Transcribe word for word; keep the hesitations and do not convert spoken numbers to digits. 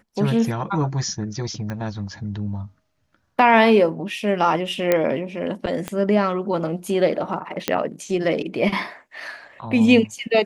不就是只要饿不死就行的那种程度吗？当然也不是啦，就是就是粉丝量如果能积累的话，还是要积累一点。毕竟哦，现在